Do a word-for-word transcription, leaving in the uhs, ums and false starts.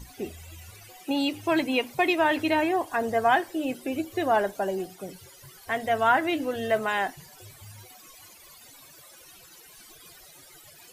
நீ இப்பொழுது எப்படி வாழ்கிறாயோ அந்த வாழ்க்கையை பிடித்து வாழ பழகிக்கொள். அந்த வாழ்வில் உள்ள ம